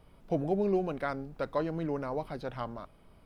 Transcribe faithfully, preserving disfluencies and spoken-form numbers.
ผมก็เพิ่งรู้เหมือนกันแต่ก็ยังไม่รู้นะว่าใครจะทำอ่ะ